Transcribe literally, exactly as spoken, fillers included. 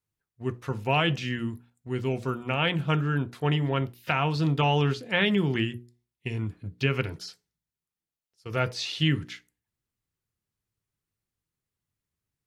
would provide you with over nine hundred twenty-one thousand dollars annually in dividends. So that's huge.